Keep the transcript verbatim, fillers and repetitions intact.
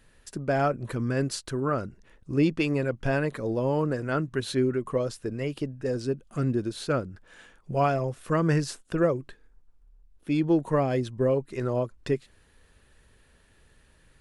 about and commenced to run, leaping in a panic alone and unpursued across the naked desert under the sun, while from his throat feeble cries broke in Arctic